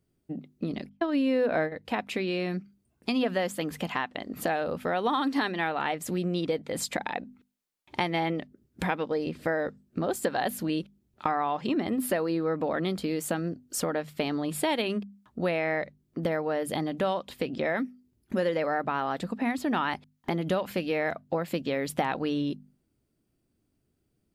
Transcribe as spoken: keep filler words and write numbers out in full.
you know, kill you or capture you. Any of those things could happen. So for a long time in our lives, we needed this tribe. And then probably for most of us, we are all humans. So we were born into some sort of family setting where there was an adult figure, whether they were our biological parents or not, an adult figure or figures that we